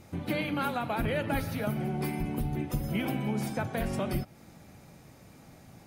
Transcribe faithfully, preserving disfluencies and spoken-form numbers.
Queima labaredas de amor e um busca-pé solitário.